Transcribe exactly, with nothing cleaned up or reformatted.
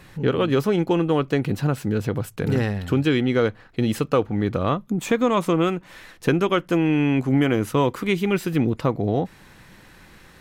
여러 가지 여성 인권 운동할 때는 괜찮았습니다. 제가 봤을 때는. 예. 존재 의미가 굉장히 있었다고 봅니다. 최근 와서는 젠더 갈등 국면에서 크게 힘을 쓰지 못하고